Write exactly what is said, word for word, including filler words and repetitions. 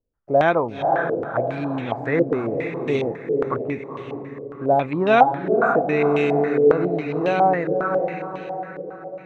Claro, aquí, no sé, te te porque la vida se te está dividida en